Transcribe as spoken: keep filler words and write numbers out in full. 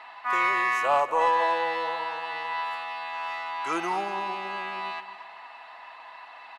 Des abords que nous